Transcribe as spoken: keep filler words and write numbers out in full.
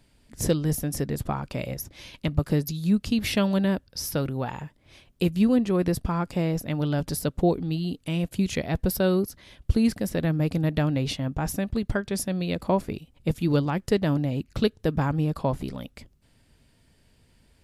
to listen to this podcast. And because you keep showing up, so do I. If you enjoy this podcast and would love to support me and future episodes, please consider making a donation by simply purchasing me a coffee. If you would like to donate, click the Buy Me a Coffee link.